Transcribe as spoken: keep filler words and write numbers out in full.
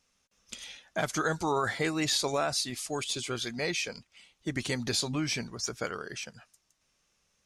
After Emperor Haile Selassie forced his resignation, he became disillusioned with the federation.